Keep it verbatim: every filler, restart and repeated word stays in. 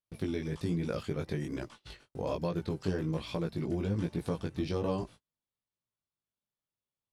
في الليلتين الأخيرتين. وبعد توقيع المرحلة الأولى من اتفاق التجارة